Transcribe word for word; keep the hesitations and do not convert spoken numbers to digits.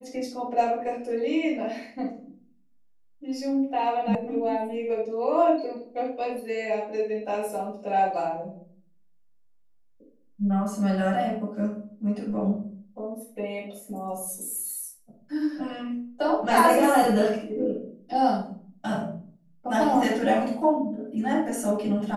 que a gente comprava cartolina e juntava na, de um amigo ou do outro para fazer a apresentação do trabalho. Nossa, melhor época. Muito bom. Bons tempos nossos. É. Então Mas tá, a vocês... galera da arquitetura, Ah, ah, pode na falar. arquitetura é muito comum, assim, né? Pessoal que não